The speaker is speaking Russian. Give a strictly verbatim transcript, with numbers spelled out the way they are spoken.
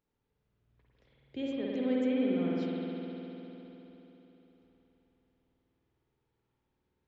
Песня «Ты мой день и ночь».